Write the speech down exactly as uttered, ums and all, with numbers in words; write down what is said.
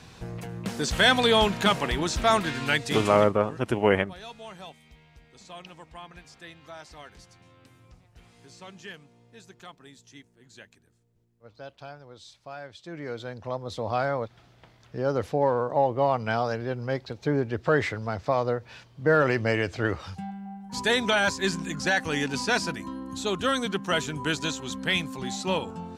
This family-owned company was founded in nineteen twenty. Pues la verdad, este tipo de gente. By Elmore Health, the son of a prominent stained glass artist. His son Jim is the company's chief executive. At that time, there was five studios in Columbus, Ohio. The other four are all gone now. They didn't make it through the Depression. My father barely made it through. Stained glass isn't exactly a necessity. So during the Depression, business was painfully slow.